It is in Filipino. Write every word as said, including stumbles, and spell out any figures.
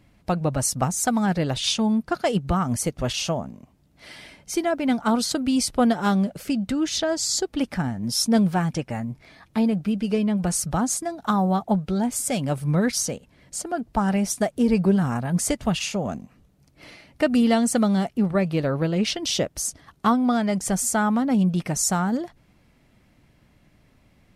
pagbabasbas sa mga relasyong kakaibang sitwasyon. Sinabi ng Arsobispo na ang fiducia supplicans ng Vatican ay nagbibigay ng basbas ng awa o blessing of mercy sa magpares na irregular ang sitwasyon. Kabilang sa mga irregular relationships, ang mga nagsasama na hindi kasal,